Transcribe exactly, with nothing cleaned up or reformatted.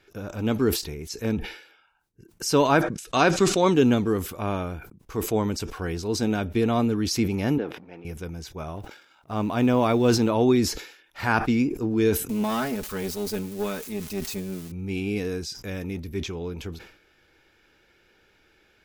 uh, a number of states. And so I've I've performed a number of uh, performance appraisals, and I've been on the receiving end of many of them as well. Um, I know I wasn't always happy with my appraisals and what it did to me as an individual in terms of